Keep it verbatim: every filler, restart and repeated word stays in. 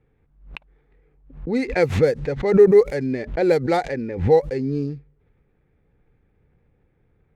wuieve teƒeɖoɖo ene ele blaene vɔ enyi.